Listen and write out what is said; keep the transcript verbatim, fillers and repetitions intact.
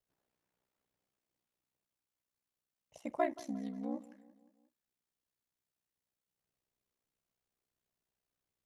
C'est quoi le Kidibou?